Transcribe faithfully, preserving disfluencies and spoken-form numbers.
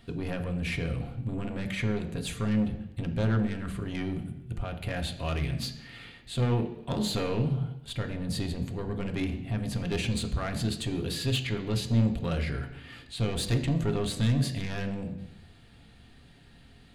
that we have on the show. We want to make sure that that's framed in a better manner for you, the podcast audience. So also, starting in season four, we're going to be having some additional surprises to assist your listening pleasure. So stay tuned for those things, and